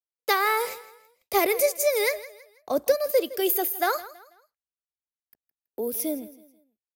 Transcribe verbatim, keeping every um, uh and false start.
나 다른 츠츠는 어떤 옷을 입고 있었어? 옷은